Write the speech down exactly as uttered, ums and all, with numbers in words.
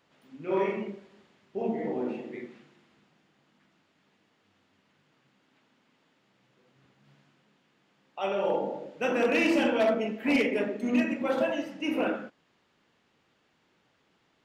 knowing whom you are worshipping. I know that the reason we have been created, today the question is different.